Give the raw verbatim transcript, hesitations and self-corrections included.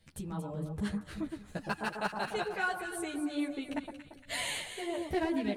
L'ultima volta. Che cosa significa? Però è divertente.